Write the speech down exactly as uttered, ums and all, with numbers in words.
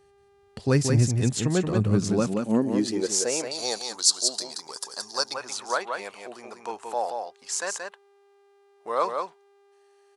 placing his instrument onto his left arm using the same hand he was holding it with, and letting his right hand holding the bow fall. He said, "Well,